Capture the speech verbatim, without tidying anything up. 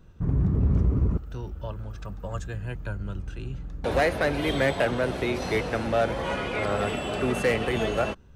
तो ऑलमोस्ट हम पहुंच गए हैं टर्मिनल थ्री। तो गाइस फाइनली मैं terminal three get number two से एंट्री लूँगा।